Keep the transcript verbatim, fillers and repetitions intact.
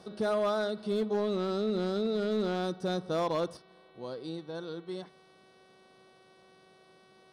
كواكب انتثرت وإذا البحار